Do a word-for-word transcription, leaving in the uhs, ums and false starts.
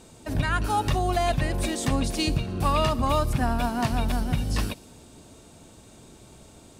Na kopule, by w przyszłości owoc dać.